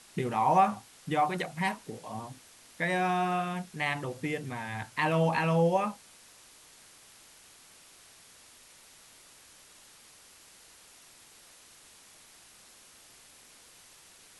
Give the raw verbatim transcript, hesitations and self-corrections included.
Điều đó á, do cái giọng hát của cái ờ, nam đầu tiên mà alo alo á.